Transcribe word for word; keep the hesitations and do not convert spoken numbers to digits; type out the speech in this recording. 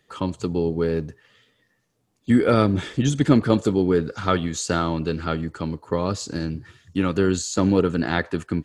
comfortable with you. Um, you just become comfortable with how you sound and how you come across. And, you know, there's somewhat of an active component